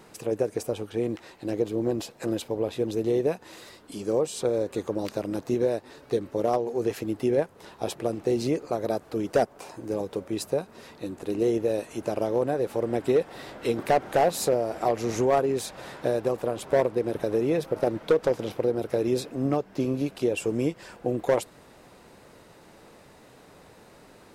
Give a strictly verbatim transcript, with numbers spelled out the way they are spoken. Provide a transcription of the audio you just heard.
És realitat que està succeint en aquests moments en les poblacions de Lleida i dos, que com a alternativa temporal o definitiva es plantegi la gratuïtat de l'autopista entre Lleida i Tarragona, de forma que en cap cas els usuaris del transport de mercaderies, per tant tot el transport de mercaderies, no tingui que assumir un cost